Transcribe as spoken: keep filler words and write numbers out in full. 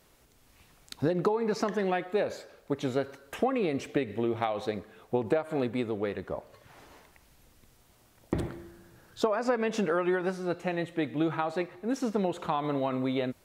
Then going to something like this, which is a twenty inch Big Blue housing, will definitely be the way to go. So as I mentioned earlier, this is a ten inch Big Blue housing, and this is the most common one we end